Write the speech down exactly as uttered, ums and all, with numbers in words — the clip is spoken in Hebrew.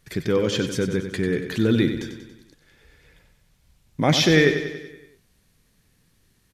כתיאוריה של צדק כללית. מה